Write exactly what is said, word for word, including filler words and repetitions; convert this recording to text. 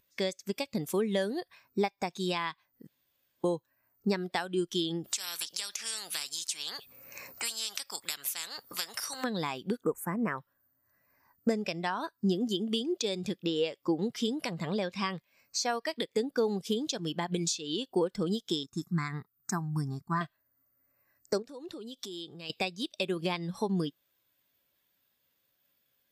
kết với các thành phố lớn Latakia nhằm tạo điều kiện cho việc giao thương và di chuyển. Tuy nhiên, các cuộc đàm phán vẫn không mang lại bước đột phá nào. Bên cạnh đó, những diễn biến trên thực địa cũng khiến căng thẳng leo thang sau các đợt tấn công khiến cho mười ba binh sĩ của Thổ Nhĩ Kỳ thiệt mạng trong mười ngày qua. Tổng thống Thổ Nhĩ Kỳ ngài Tayyip Erdogan hôm mười